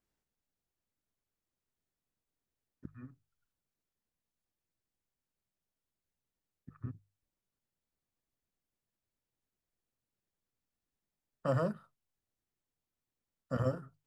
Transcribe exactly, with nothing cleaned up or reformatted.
Hı hı. Hı. Aha, aha.